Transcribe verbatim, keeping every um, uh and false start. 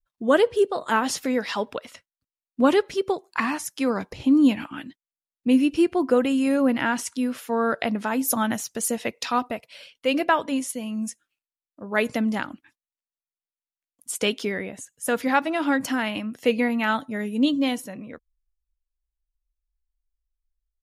What do people ask for your help with? What do people ask your opinion on? Maybe people go to you and ask you for advice on a specific topic. Think about these things, write them down. Stay curious. So if you're having a hard time figuring out your uniqueness and your